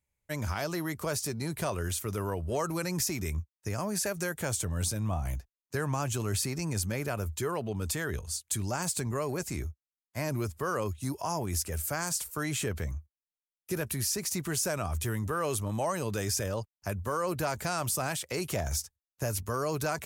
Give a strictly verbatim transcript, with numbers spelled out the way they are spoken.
Highly requested new colors for their award-winning seating, they always have their customers in mind. Their modular seating is made out of durable materials to last and grow with you. And with Burrow, you always get fast, free shipping. Get up to sixty percent off during Burrow's Memorial Day sale at burrow dot com slash acast. That's burrow dot